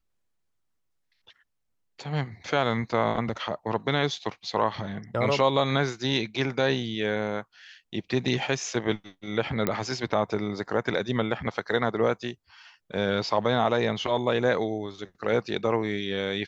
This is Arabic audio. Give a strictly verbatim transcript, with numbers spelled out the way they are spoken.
تمام، فعلا انت عندك حق، وربنا يستر بصراحة يعني، يا وان رب. شاء الله الناس دي الجيل ده ي- يبتدي يحس باللي احنا الاحاسيس بتاعت الذكريات القديمة اللي احنا فاكرينها دلوقتي. آه، صعبين عليا، ان شاء الله يلاقوا ذكريات يقدروا ي-